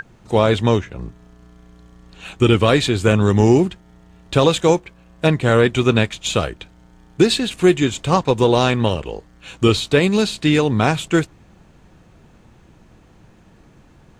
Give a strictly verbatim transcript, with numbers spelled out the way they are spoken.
clockwise motion. The device is then removed, telescoped, and carried to the next site. This is Frigid's top-of-the-line model, the stainless steel Master